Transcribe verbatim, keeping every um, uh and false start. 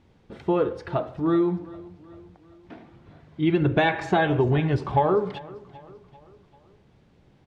the foot, it's cut through. Even the back side of the wing is carved.